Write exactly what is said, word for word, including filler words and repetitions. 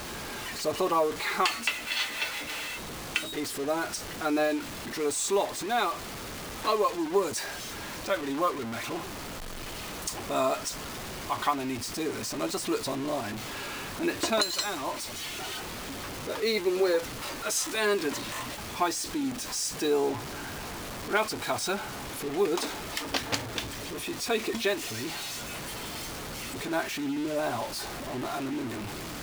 So I thought I would cut a piece for that and then drill a slot. Now, I work with wood, don't really work with metal, but I kind of need to do this, and I just looked online, and it turns out that even with a standard high-speed steel router cutter for wood, if you take it gently, you can actually mill out on the aluminium.